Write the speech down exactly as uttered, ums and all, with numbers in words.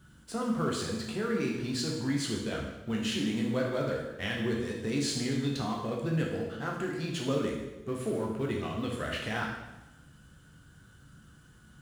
Some persons carry a piece of grease with them when shooting in wet weather, and with it they smear the top of the nipple after each loading before putting on the fresh cap.